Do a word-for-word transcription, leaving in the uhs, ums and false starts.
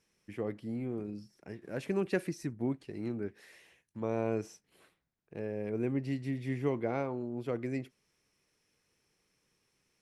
joguinhos. a- Acho que não tinha Facebook ainda, mas é, eu lembro de, de, de jogar uns joguinhos.